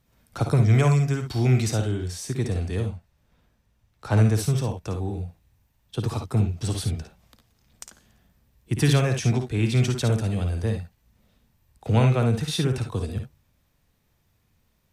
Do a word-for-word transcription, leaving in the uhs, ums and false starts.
가끔 유명인들 부음 기사를 쓰게 되는데요. 가는데 순서 없다고 저도 가끔 무섭습니다. 이틀 전에 중국 베이징 출장을 다녀왔는데 공항 가는 택시를 탔거든요.